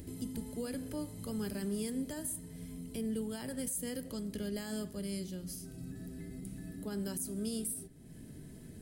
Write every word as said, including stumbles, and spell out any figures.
y tu cuerpo como herramientas en lugar de ser controlado por ellos. Cuando asumís